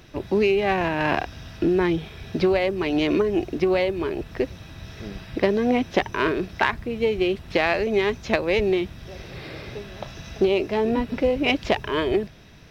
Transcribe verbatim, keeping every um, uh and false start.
Uya này jual mày mang jual mang cứ cái nó nghe chả ta cứ gì gì chả nhá chả về nè nhẹ cái nó cứ nghe chả